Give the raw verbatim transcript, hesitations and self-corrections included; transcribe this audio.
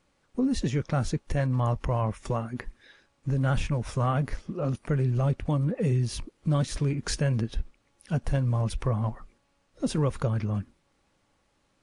Well, this is your classic ten mile per hour flag. The national flag, a pretty light one, is nicely extended at ten miles per hour. That's a rough guideline.